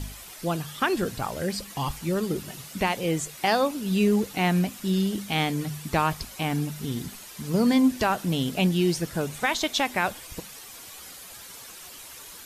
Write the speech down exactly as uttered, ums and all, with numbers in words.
one hundred dollars off your Lumen. That is L U M E N dot M E. Lumen dot me. And use the code FRESH at checkout.